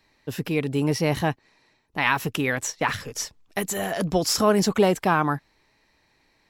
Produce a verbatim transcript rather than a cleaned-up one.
De verkeerde dingen zeggen. Nou ja, verkeerd. Ja, gut. Het, uh, het botst gewoon in zo'n kleedkamer.